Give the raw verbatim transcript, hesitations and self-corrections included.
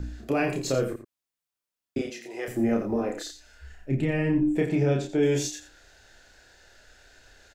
blankets over each. You can hear from the other mics. Again, fifty hertz boost.